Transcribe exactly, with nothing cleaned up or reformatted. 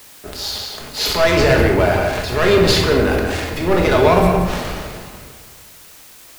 Sprays everywhere. It's very indiscriminate. If you want to get a lot of